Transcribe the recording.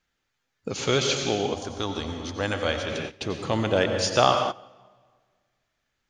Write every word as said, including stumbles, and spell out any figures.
The first floor of the building was renovated to accommodate staff.